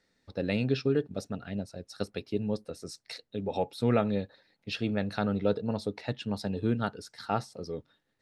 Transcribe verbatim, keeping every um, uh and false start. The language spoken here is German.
Auch der Länge geschuldet, was man einerseits respektieren muss, dass es k- überhaupt so lange geschrieben werden kann und die Leute immer noch so catchen und noch seine Höhen hat, ist krass. Also